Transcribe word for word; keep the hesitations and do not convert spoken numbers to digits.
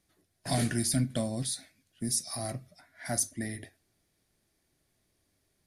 On recent tours, Chris Arp has played.